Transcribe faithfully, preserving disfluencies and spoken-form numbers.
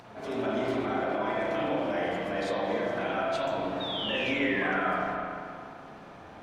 ซึ่งวันนี้ที่มาน้อยทั้งหมดในในสองเนี่ยช่องได้ยื่นมา